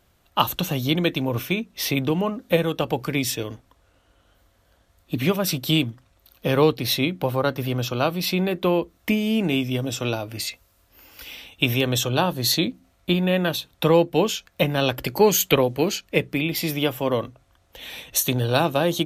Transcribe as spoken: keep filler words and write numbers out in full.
Αυτό θα γίνει με τη μορφή σύντομων ερωταποκρίσεων. Η πιο βασική ερώτηση που αφορά τη διαμεσολάβηση είναι το τι είναι η διαμεσολάβηση. Η διαμεσολάβηση είναι ένας τρόπος, εναλλακτικός τρόπος επίλυσης διαφορών. Στην Ελλάδα έχει